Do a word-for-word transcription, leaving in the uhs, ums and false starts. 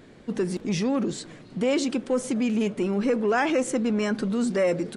multas e juros, desde que possibilitem o regular recebimento dos débitos